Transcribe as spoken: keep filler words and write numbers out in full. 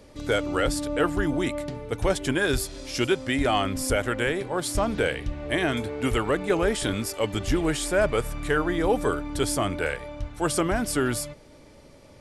that rest every week. The question is, should it be on Saturday or Sunday? And do the regulations of the Jewish Sabbath carry over to Sunday? For some answers,